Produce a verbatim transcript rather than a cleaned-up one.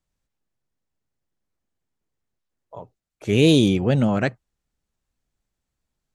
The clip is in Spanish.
Ok, bueno, ahora